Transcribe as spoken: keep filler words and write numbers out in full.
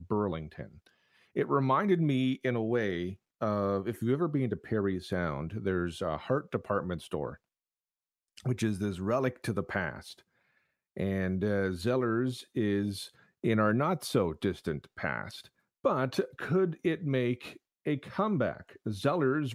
Burlington. It reminded me in a way of, if you've ever been to Parry Sound, there's a Hart department store, which is this relic to the past. And uh, Zellers is in our not so distant past. But could it make a comeback? Zellers